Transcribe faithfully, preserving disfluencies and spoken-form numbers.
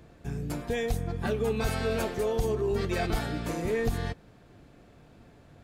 Algo más que una flor, un diamante es.